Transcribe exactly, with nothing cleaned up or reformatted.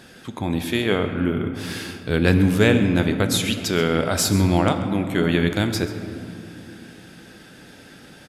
Tout qu'en effet, euh, le, euh, la nouvelle n'avait pas de suite euh, à ce moment-là, donc euh, il y avait quand même cette